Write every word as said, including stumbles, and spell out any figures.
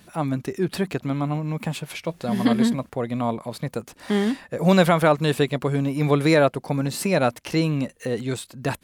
använt det uttrycket, men man har nog kanske förstått det om man har lyssnat på originalavsnittet. Mm. Hon är framförallt nyfiken på hur ni involverat och kommunicerat kring just detta